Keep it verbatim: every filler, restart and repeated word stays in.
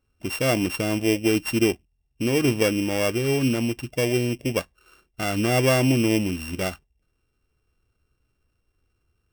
ku ssaawa musanvu ogw'ekiro n'oluvannyuma wabeewo namutikwa w'enkuba n'abaamu n'omuzira.